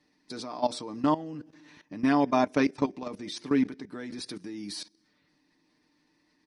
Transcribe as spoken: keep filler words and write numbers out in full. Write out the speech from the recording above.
as I also am known. And now abide faith, hope, love, these three, but the greatest of these